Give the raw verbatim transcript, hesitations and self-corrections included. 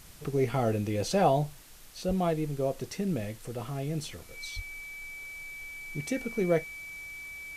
typically higher than D S L. Some might even go up to ten meg for the high-end service. We typically recommend